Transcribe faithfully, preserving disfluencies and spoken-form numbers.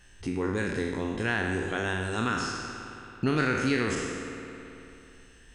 y volverte a encontrar y ojalá nada más. No me refiero